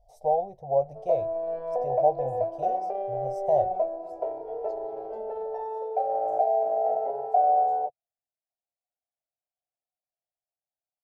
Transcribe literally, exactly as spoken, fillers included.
slowly toward the gate, still holding the keys in his hand.